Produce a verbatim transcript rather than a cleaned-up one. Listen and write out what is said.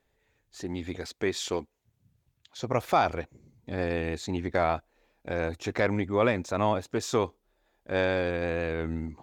significa spesso sopraffare, eh, significa eh, cercare un'equivalenza, no? E spesso eh,